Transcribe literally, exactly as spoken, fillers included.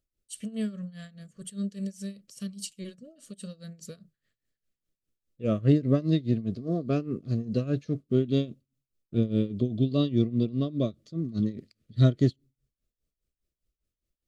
Hiç bilmiyorum yani. Foça'nın denizi, sen hiç girdin mi Foça'da denize? Ya hayır ben de girmedim ama ben hani daha çok böyle e, Google'dan yorumlarından baktım. Hani herkes